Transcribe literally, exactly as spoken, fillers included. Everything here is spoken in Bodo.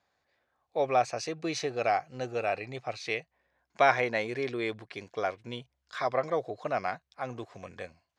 अब्ला सासे बैसोगोरा नोगोरारिनि फारसे बाहायनाय रेलवे बुकिं क्लार्कनि खाब्रां रावखौ खोनाना आं दुखु मोनदों।